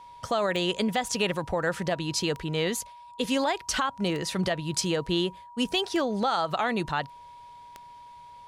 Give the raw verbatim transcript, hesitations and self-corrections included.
Clardy, investigative reporter for W T O P News. If you like top news from W T O P, we think you'll love our new podcast.